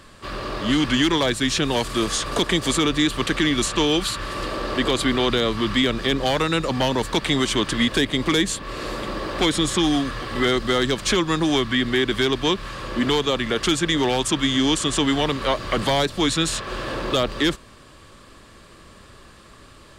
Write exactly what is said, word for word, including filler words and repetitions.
The utilization of the cooking facilities, particularly the stoves, because we know there will be an inordinate amount of cooking which will be taking place. Persons who, where, where you have children who will be made available, we know that electricity will also be used, and so we want to advise persons that if